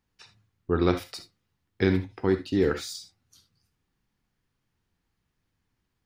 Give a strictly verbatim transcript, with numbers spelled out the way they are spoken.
were left in Poitiers.